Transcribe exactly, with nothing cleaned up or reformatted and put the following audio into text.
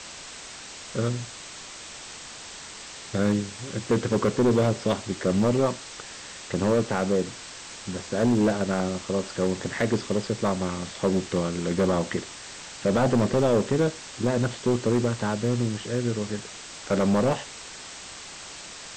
اه ايوه. انت انت فكرتني بواحد صاحبي كان مرة، كان هو تعبان، بس قال لي لا انا خلاص، كان كان حاجز خلاص يطلع مع اصحابه بتوع الجامعة وكده. فبعد ما طلع وكده لقى نفسه طول الطريق بقى تعبان ومش قادر وكده. فلما راح